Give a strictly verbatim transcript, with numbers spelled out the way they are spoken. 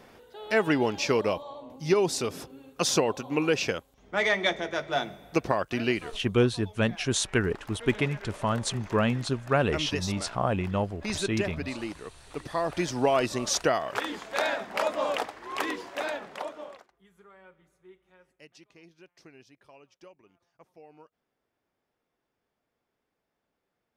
Everyone showed up. Yosef, assorted militia. The party leader. Shiba's adventurous spirit was beginning to find some grains of relish in these highly novel He's proceedings. He's the deputy leader, the party's rising star. Educated at Trinity College Dublin, a former